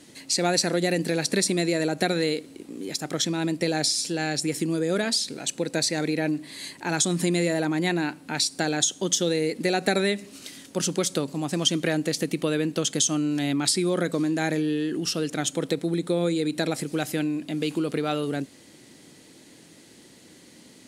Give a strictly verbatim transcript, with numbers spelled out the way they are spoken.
Se va a desarrollar entre las tres y media de la tarde y hasta aproximadamente las, las diecinueve horas. Las puertas se abrirán a las once y media de la mañana hasta las ocho de, de la tarde. Por supuesto, como hacemos siempre ante este tipo de eventos que son eh, masivos, recomendar el uso del transporte público y evitar la circulación en vehículo privado durante